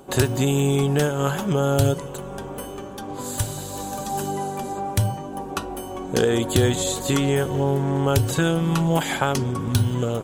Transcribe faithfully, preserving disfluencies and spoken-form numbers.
تدين Ahmet, ey geçti ümmetim Muhammed.